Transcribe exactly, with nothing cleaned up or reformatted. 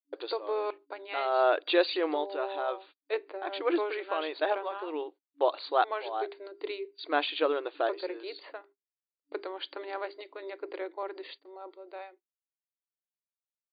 чтобы понять... Uh, Jesse and Walter have... Actually, what is pretty funny, they have like a little slap fight, smash each other in the faces. Потому что у меня возникла некоторая гордость, что мы обладаем